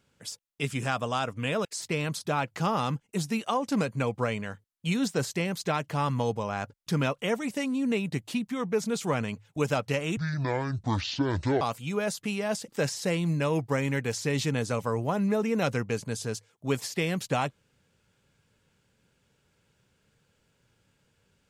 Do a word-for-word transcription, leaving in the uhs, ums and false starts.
If you have a lot of mail, Stamps dot com is the ultimate no-brainer. Use the Stamps dot com mobile app to mail everything you need to keep your business running with up to eighty-nine percent off U S P S. The same no-brainer decision as over one million other businesses with Stamps dot com.